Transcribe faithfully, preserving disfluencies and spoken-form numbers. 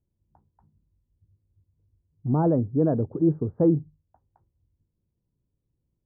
Malam yana da kuɗi sosai.